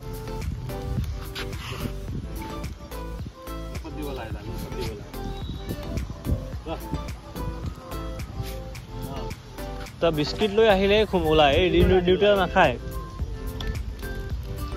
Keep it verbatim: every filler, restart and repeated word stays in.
कतिवाला है दाजु कतिवाला ल त बिस्किट লৈ আহিলে খুমোলা এই ডিউটা নাখায়